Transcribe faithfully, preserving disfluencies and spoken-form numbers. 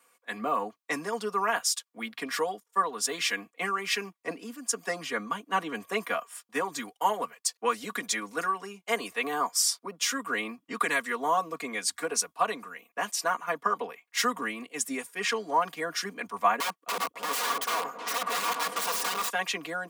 and mow, and they'll do the rest. Weed control, fertilization, aeration, and even some things you might not even think of. They'll do all of it, while you can do literally anything else. With TruGreen, you can have your lawn looking as good as a putting green. That's not hyperbole. TruGreen is the official lawn care treatment provider of satisfaction guarantee.